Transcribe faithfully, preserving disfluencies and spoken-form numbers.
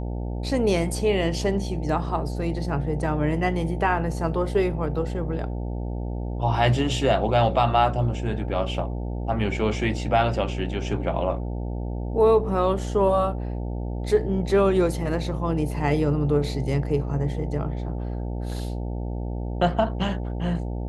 是年轻人身体比较好，所以一直想睡觉嘛。人家年纪大了，想多睡一会儿都睡不了。哦，还真是哎，我感觉我爸妈他们睡的就比较少，他们有时候睡七八个小时就睡不着了。我有朋友说，只你只有有钱的时候，你才有那么多时间可以花在睡觉上。